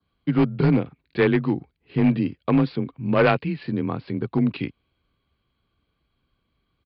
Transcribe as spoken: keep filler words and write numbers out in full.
ꯔꯨꯗꯙꯅ ꯇꯦꯂꯨꯒꯨ, ꯍꯤꯟꯗꯤ ꯑꯃꯁꯨꯡ ꯃꯔꯥꯊꯤ ꯁꯤꯅꯦꯃꯥꯁꯤꯡꯗ ꯀꯨꯝꯈꯤ꯫